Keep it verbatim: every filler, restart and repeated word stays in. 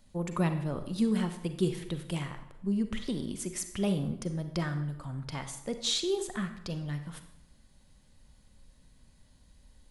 Lord Grenville, you have the gift of gab. Will you please explain to Madame la Comtesse that she is acting like a